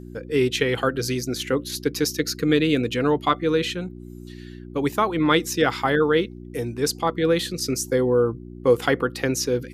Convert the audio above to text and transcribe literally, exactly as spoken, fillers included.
the A H A Heart Disease and Stroke Statistics Committee in the general population. But we thought we might see a higher rate in this population since they were both hypertensive